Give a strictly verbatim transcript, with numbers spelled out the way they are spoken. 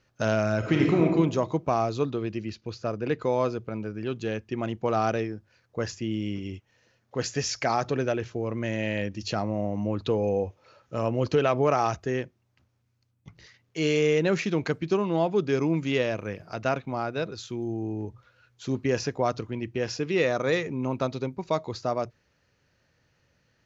Uh, quindi comunque un gioco puzzle dove devi spostare delle cose, prendere degli oggetti, manipolare questi, queste scatole dalle forme diciamo molto, uh, molto elaborate. E ne è uscito un capitolo nuovo, The Room V R a Dark Matter su, su P S quattro, quindi P S V R, non tanto tempo fa, costava